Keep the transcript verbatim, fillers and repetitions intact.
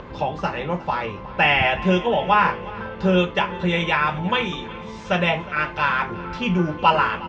ของสถานีรถไฟแต่เธอก็บอกว่าเธอจะพยายามไม่แสดงอาการที่ดูประหลาด